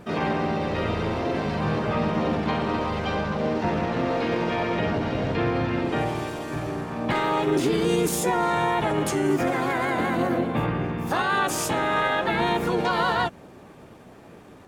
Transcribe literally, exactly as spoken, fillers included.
And he said unto them,